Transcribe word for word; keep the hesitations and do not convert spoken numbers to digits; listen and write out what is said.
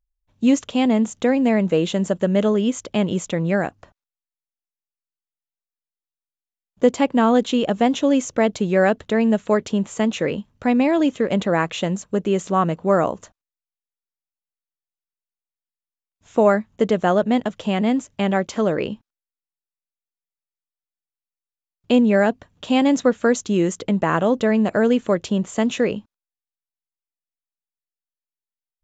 used cannons during their invasions of the Middle East and Eastern Europe. The technology eventually spread to Europe during the fourteenth century, primarily through interactions with the Islamic world. four. The development of cannons and artillery. In Europe, cannons were first used in battle during the early fourteenth century.